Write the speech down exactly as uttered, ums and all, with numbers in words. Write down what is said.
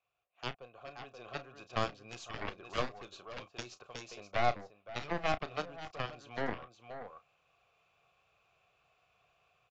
happened hundreds and hundreds of times in this war that relatives have come face to face in battle, and it will happen hundreds of times more.